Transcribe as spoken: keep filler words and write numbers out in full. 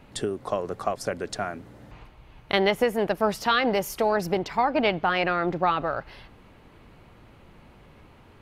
to call the cops at the time. And this isn't the first time this store has been targeted by an armed robber.